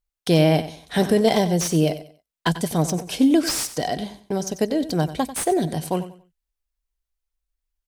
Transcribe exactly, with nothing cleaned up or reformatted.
eh, han kunde även se att det fanns som kluster när man sökade ut de här platserna där folk